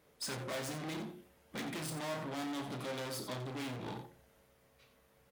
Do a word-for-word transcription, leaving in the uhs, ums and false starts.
Surprisingly, pink is not one of the colors of the rainbow.